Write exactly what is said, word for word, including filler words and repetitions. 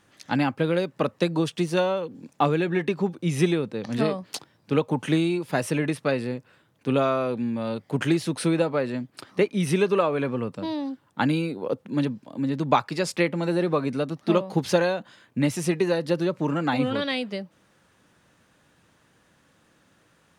आणि आपल्याकडे प्रत्येक गोष्टीचं अवेलेबिलिटी खूप इझिली होते. म्हणजे हो. तुला कुठली फॅसिलिटीज पाहिजे, तुला म, कुठली सुखसुविधा पाहिजे, ते इझिली तुला अवेलेबल होतं. हम्म. आणि अ, म्हणजे म्हणजे तू बाकीच्या स्टेटमध्ये जरी बघितलं तर तुला हो. खूप साऱ्या नेसेसिटीज आहेत ज्या तुझ्या पूर्ण नाही पूर्ण होत. नाही ते